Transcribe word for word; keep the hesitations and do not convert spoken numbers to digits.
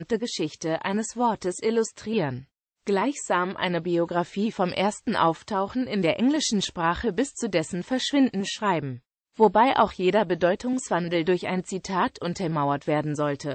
Geschichte eines Wortes illustrieren. Gleichsam eine Biografie vom ersten Auftauchen in der englischen Sprache bis zu dessen Verschwinden schreiben, wobei auch jeder Bedeutungswandel durch ein Zitat untermauert werden sollte.